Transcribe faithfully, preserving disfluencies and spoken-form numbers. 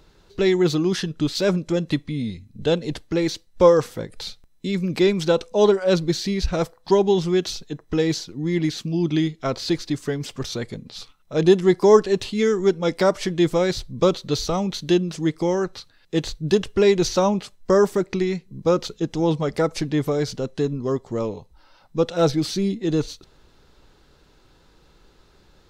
Play resolution to seven twenty p, then it plays perfect. Even games that other S B Cs have troubles with, it plays really smoothly at sixty frames per second. I did record it here with my capture device, but the sound didn't record. It did play the sound perfectly, but it was my capture device that didn't work well. But as you see, it is